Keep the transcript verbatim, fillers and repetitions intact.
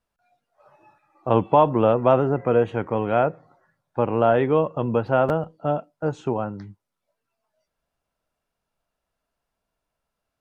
El poble va desaparèixer colgat per l'aigua embassada a Assuan.